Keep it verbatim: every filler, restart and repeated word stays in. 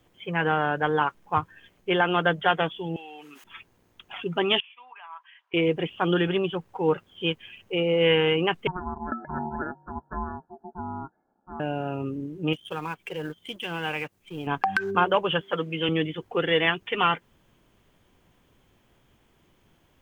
da, dall'acqua e l'hanno adagiata su, sul bagnasciuga eh, prestandole i primi soccorsi eh, in attesa eh, messo la maschera e l'ossigeno alla ragazzina, ma dopo c'è stato bisogno di soccorrere anche Marco